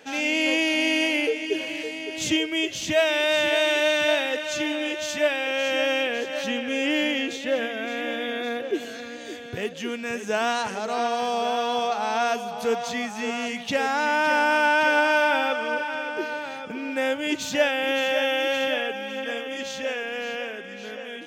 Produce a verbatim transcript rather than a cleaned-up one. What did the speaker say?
چی میشه چی میشه چی میشه به جون زهرا از تو چیزی کم نمیشه نمیشه